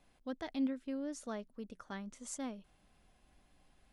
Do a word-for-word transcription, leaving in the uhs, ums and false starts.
What the interview was like, we declined to say.